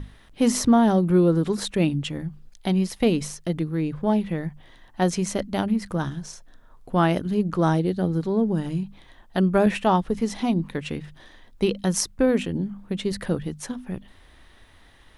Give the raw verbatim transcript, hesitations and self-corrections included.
His smile grew a little stranger, and his face a degree whiter, as he set down his glass, quietly glided a little away, and brushed off with his handkerchief the aspersion which his coat had suffered.